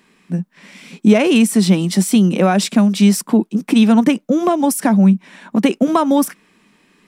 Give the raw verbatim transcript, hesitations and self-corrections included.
E é isso, gente. Assim, eu acho que é um disco incrível. Não tem uma música ruim. Não tem uma música